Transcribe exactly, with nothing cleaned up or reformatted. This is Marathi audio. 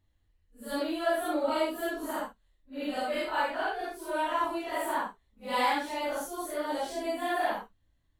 जमिनीवरचा मोबाईल उचल तुझा. मी डबे पाठवत तर चुराडा होईल त्याचा. व्यायामशाळेत असतोस तेव्हा लक्ष देत जा जरा.